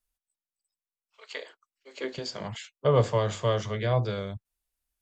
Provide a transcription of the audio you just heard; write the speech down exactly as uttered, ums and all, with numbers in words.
Ok, ok, ok, ça marche. Ouais, bah, faudra, faudra que je regarde. euh,